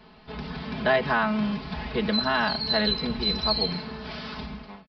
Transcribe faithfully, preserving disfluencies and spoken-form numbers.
ได้ทางเพจ Yamaha Thailand Racing Team ครับผม